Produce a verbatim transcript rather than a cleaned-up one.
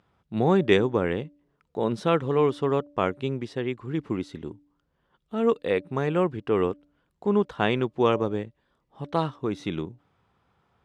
মই দেওবাৰে কনচাৰ্ট হলৰ ওচৰত পাৰ্কিং বিচাৰি ঘূৰি ফুৰিছিলো আৰু এক মাইলৰ ভিতৰত কোনো ঠাই নোপোৱাৰ বাবে হতাশ হৈছিলো।